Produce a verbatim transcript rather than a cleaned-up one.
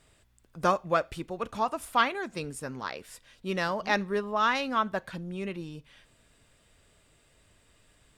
the what people would call the finer things in life, you know, mm-hmm. and relying on the community